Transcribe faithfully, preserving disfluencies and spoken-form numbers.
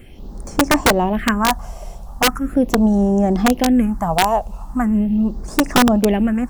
พี่ก็เห็นแล้วนะคะว่าว่าก็คือจะมีเงินให้ก้อนนึงแต่ว่ามันที่คำนวณดูแล้วมันไม่